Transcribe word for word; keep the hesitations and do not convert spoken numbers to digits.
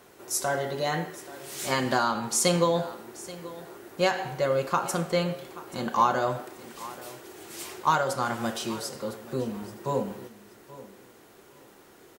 Start it again. And um, single. Yep, there we caught something. And auto. Auto's not of much use. It goes boom, boom.